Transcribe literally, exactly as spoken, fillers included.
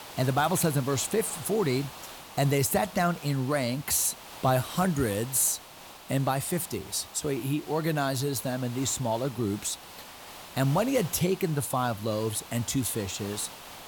And the Bible says in verse forty, and they sat down in ranks by hundreds and by fifties. So he, he organizes them in these smaller groups. And when he had taken the five loaves and two fishes,